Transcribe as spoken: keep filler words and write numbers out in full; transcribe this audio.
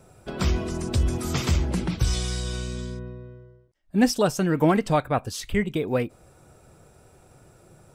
In this lesson, we're going to talk about the security gateway